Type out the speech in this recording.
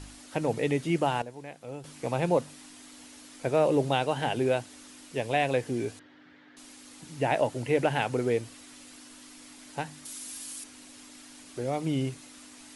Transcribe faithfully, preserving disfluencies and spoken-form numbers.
ขนม Energy Bar อะไรพวกนี้เออเก็บมาให้หมดแล้วก็ลงมาก็หาเรืออย่างแรกเลยคือย้ายออกกรุงเทพแล้วหาบริเวณฮะแปลว่ามี